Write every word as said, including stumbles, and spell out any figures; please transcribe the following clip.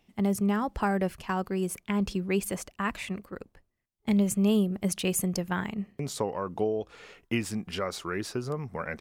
and is now part of Calgary's anti-racist action group. And his name is Jason Devine. And so our goal isn't just racism, we're